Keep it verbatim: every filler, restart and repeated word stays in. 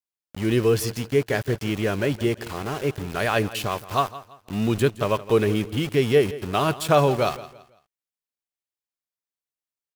University کے cafeteria میں یہ کھانا ایک نیا انکشاف تھا۔ مجھے توقع نہیں تھی کہ یہ اتنا اچھا ہوگا۔